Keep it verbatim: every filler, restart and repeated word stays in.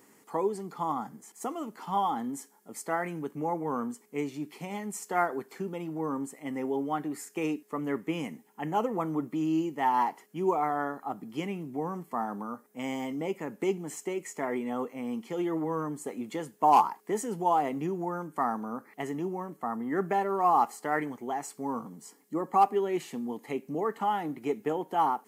Pros and cons. Some of the cons of starting with more worms is you can start with too many worms and they will want to escape from their bin. Another one would be that you are a beginning worm farmer and make a big mistake starting out and kill your worms that you just bought. This is why a new worm farmer, as a new worm farmer, you're better off starting with less worms. Your population will take more time to get built up